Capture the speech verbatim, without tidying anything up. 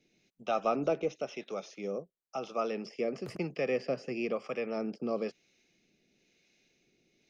Davant d'aquesta situació, als valencians els interessa seguir ofrenant noves...